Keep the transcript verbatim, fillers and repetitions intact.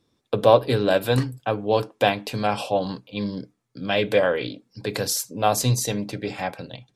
About eleven, I walked back to my home in Mayberry because nothing seemed to be happening.